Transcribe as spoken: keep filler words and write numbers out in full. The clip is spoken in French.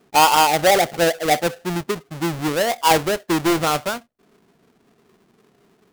à, à avoir la, la possibilité que tu désirais avec tes deux enfants?